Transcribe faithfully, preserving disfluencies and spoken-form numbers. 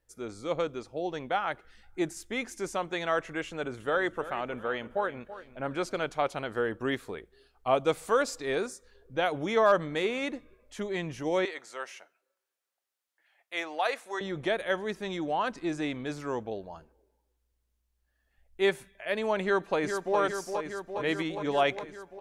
this zuhud, this holding back, it speaks to something in our tradition that is very profound and very important, and I'm just going to touch on it very briefly. Uh, the first is that we are made to enjoy exertion. A life where you get everything you want is a miserable one. If anyone here plays sports, maybe you like